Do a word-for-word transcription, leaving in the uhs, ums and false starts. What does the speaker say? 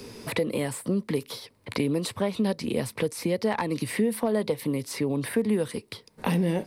auf den ersten Blick. Dementsprechend hat die Erstplatzierte eine gefühlvolle Definition für Lyrik. Eine